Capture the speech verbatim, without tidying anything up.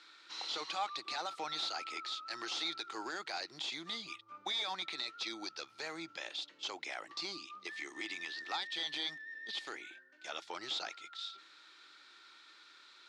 So talk to California Psychics and receive the career guidance you need. We only connect you with the very best, so guarantee if your reading isn't life-changing, it's free. California Psychics.